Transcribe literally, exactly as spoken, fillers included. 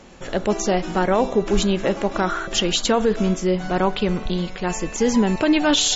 W epoce baroku, później w epokach przejściowych między barokiem i klasycyzmem, ponieważ